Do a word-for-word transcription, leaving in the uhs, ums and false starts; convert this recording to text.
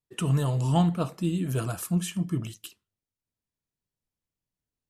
tourné en grande partie vers la fonction publique.